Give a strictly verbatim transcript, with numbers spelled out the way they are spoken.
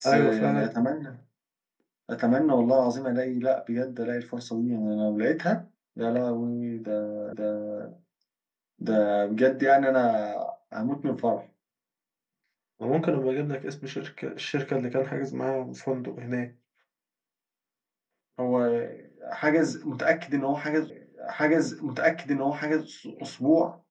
بس ايوه يعني فعلا. اتمنى، اتمنى والله العظيم الاقي، لا بجد الاقي الفرصه دي. يعني انا لو لقيتها، يا لهوي، ده ده ده بجد يعني انا هموت من الفرح. وممكن ابقى اجيب لك اسم شركة الشركة اللي كان حاجز معاها فندق هناك. هو حجز، متاكد ان هو حجز، حجز متاكد ان هو حجز اسبوع؟